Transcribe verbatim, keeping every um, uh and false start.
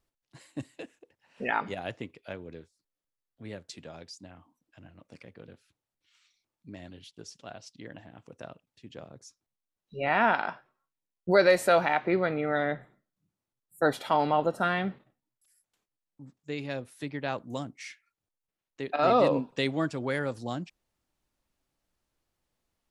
Yeah. Yeah. I think I would have, we have two dogs now, and I don't think I could have managed this last year and a half without two dogs. Yeah. Were they so happy when you were first home all the time? They have figured out lunch. They, oh. they didn't, they weren't aware of lunch.